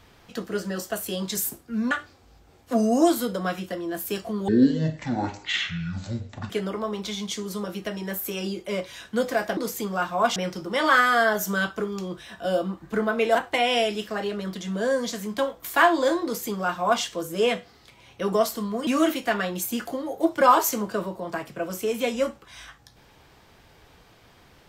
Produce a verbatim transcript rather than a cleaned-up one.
para os meus pacientes o uso de uma vitamina C com outro ativo, porque normalmente a gente usa uma vitamina C aí, é, no tratamento do Sim La Roche, do melasma, para um, um, para uma melhor pele, clareamento de manchas. Então, falando Sim La Roche-Posay, eu gosto muito de Pure Vitamine C com o próximo que eu vou contar aqui para vocês, e aí eu